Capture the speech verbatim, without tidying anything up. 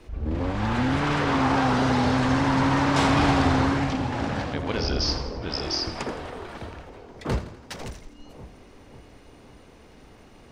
Wait, what is this? What is this?